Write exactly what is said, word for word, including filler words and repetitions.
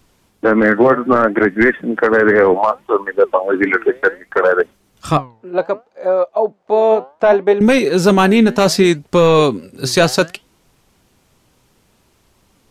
د میډوارډ نه ګریجویشن کړی دی او ماستر مې د انګریزي لټریچر کې کړی دی. لکه او په طالب علمي زمانې نه تاسې په سیاست کې